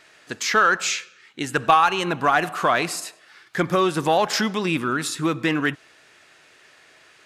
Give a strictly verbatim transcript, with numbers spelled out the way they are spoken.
The church is the body and the bride of Christ, composed of all true believers who have been redeemed